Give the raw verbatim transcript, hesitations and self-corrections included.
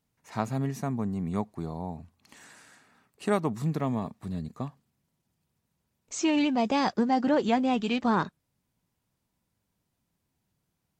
사삼일삼 번님이었고요. 키라, 너 무슨 드라마 보냐니까? 수요일마다 음악으로 연애하기를 봐.